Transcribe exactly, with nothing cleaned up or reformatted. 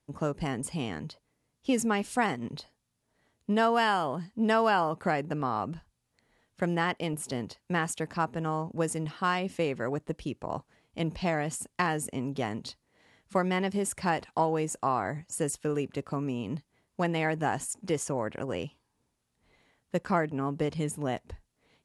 Clopin's hand. "He is my friend." "Noel! Noel!" cried the mob. From that instant, Master Coppenole was in high favor with the people, in Paris as in Ghent. For men of his cut always are, says Philippe de Comines, when they are thus disorderly. The cardinal bit his lip.